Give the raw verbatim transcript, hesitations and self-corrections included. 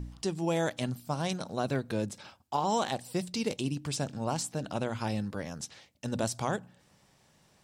activewear, and fine leather goods, all at fifty to eighty percent less than other high-end brands. And the best part?